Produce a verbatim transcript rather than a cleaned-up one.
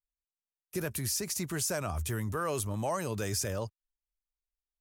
Get up to sixty percent off during Burrow's Memorial Day sale